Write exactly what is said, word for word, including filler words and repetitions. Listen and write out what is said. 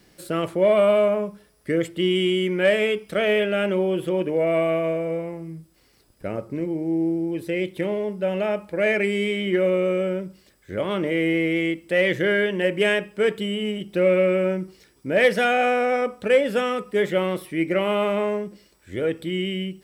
cent fois que je t'y mettrai l'anneau au doigt. Quand nous étions dans la prairie, j'en étais jeune et bien petite, mais à présent que j'en suis grand, je t'y